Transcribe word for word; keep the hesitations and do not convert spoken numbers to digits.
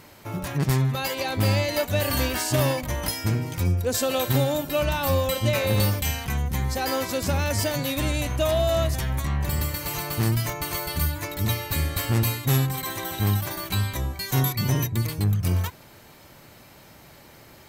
María me dio permiso, yo solo cumplo la orden. Si anuncios hacen libritos,